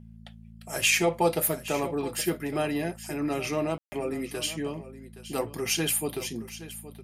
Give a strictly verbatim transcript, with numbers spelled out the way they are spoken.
Això pot afectar la producció primària en una zona per la limitació del procés fotosintètic.